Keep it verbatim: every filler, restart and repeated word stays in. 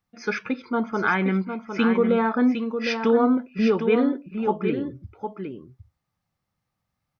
so spricht man von einem singulären Sturm-Liouville-Problem.